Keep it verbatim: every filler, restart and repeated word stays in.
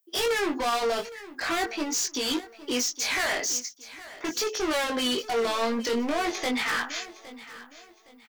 inner wall of Karpinski is terraced, particularly along the northern half.